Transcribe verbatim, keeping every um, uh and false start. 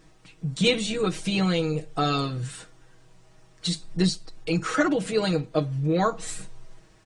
gives you a feeling of just this incredible feeling of, of warmth